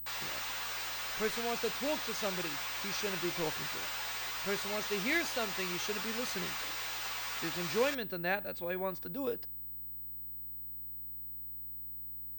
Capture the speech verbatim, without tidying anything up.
Person wants to talk to somebody he shouldn't be talking to. Person wants to hear something he shouldn't be listening to. There's enjoyment in that, that's why he wants to do it.